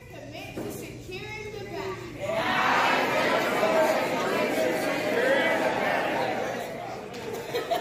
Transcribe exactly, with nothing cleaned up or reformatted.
Commit to securing the bag.